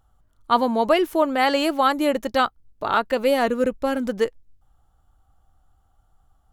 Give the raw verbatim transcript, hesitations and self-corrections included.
அவன் mobile phone மேலயே வாந்தி எடுத்துட்டான், பாக்கவே அருவருப்பா இருந்தது.